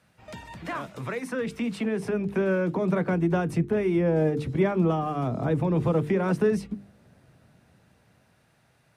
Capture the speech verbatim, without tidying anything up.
Da. Vrei să știi cine sunt contracandidații tăi, Ciprian, la iPhone-ul fără fir astăzi?